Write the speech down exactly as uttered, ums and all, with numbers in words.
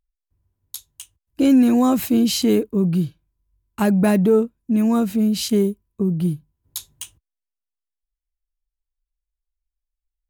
Kí ni wọ́n fi ń ṣe ògì? Àgbàdo ni wọ́n fi ń ṣe ògì.